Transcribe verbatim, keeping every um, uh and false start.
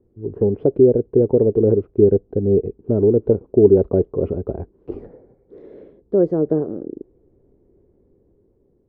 flunssakierrettä ja korvatulehduskierrettä, niin mä luulen, että kuulijat kaikki olisi aika äkkiä. Toisaalta